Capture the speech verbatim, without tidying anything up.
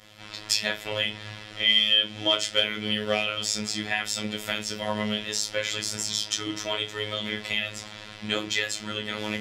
Definitely a much better than the Arado, since you have some defensive armament, especially since it's two twenty-three millimeter cannons. No jet's really going to want to